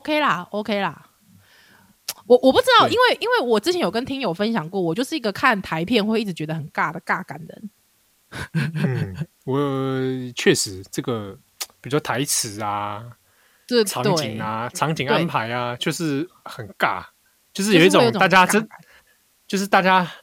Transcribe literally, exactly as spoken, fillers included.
OK 啦 OK 啦，我我不知道，因为因为我之前有跟听友分享过，我就是一个看台片会一直觉得很尬的尬感人。嗯，我确实这个比如说台词啊、场景啊、场景安排啊，就是很尬，就是有一种大家真就是大家